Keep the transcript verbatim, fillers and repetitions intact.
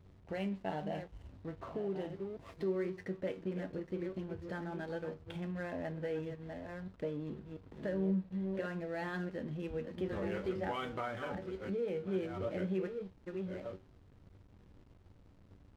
grandfather recorded stories because back then it was everything was done on a little camera and the the film going around, and he would get oh, it yeah, set up. By hand, yeah, yeah, yeah, and he would.